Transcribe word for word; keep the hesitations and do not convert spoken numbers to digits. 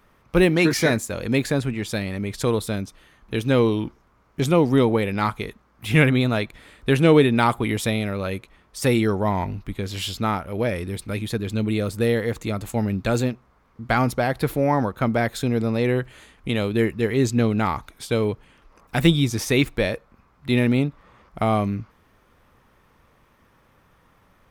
But it makes sure. sense, though. It makes sense what you're saying. It makes total sense. There's no there's no real way to knock it. You know what I mean? Like, there's no way to knock what you're saying or, like, say you're wrong because there's just not a way. There's, like you said, there's nobody else there. If D'Onta Foreman doesn't bounce back to form or come back sooner than later, you know, there there is no knock. So I think he's a safe bet. Do you know what I mean? Um,